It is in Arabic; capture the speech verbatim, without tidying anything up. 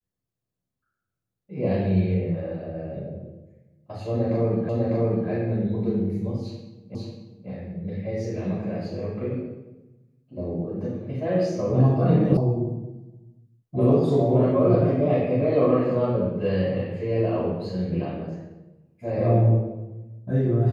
يعني آه، أسوان يعتبر من أجمل المدن في مصر، يعني من حيث الأماكن الأثرية وكده. لو أنت أنت عايز تروح انا يعني. او اه، والاقصر ما أنا بقول لك برضه. كفاية كفاية لو رحت معبد آه، فيلة أو سنجل عامة. كفاية أوي. اه، ايوه.